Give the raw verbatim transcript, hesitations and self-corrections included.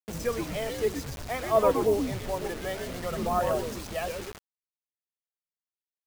silly antics, and other cool informative things, you can go to Mario Enthusiastic.